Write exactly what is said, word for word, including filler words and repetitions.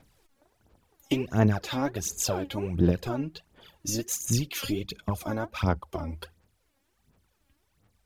In einer Tageszeitung blätternd, sitzt Siegfried auf einer Parkbank.